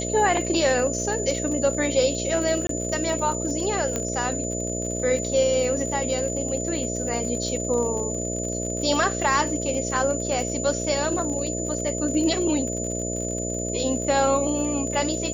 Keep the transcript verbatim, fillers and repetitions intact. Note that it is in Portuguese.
que eu era criança, desde que eu me dou por gente, eu lembro da minha avó cozinhando, sabe? Porque os italianos têm muito isso, né? De tipo... Tem uma frase que eles falam que é: se você ama muito, você cozinha muito. Então, pra mim sempre